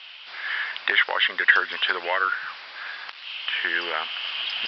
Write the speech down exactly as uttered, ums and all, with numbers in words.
dishwashing detergent to the water to uh,